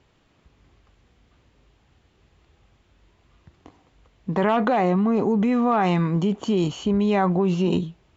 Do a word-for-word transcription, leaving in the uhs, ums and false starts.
Дорогая, мы убиваем детей, семья Гузей.